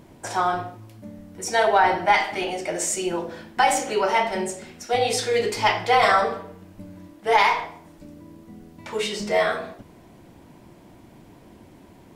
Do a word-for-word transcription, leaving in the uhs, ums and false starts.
Time. There's no way that thing is going to seal. Basically what happens is when you screw the tap down, that pushes down.